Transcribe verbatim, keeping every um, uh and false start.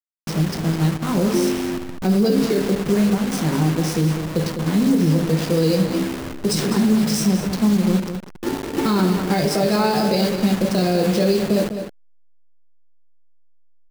from my house. I've lived here for three months now. This is the twentieth officially. The twentieth just like the twentieth. Um, alright, so I got a Bandcamp with uh, Joey Cook.